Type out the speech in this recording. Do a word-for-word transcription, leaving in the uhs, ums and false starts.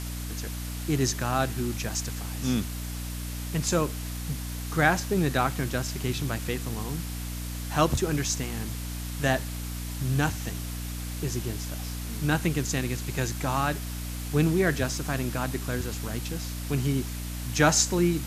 That's right. It is God who justifies. Mm. And so grasping the doctrine of justification by faith alone helps you understand that nothing is against us. Mm. Nothing can stand against, because God, when we are justified and God declares us righteous, when he justly